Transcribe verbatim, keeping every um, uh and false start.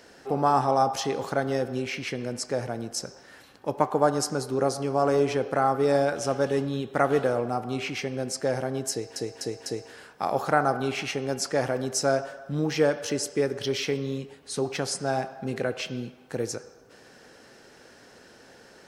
pomáhala při ochraně vnější schengenské hranice. Opakovaně jsme zdůrazňovali, že právě zavedení pravidel na vnější schengenské hranici a ochrana vnější schengenské hranice může přispět k řešení současné migrační krize.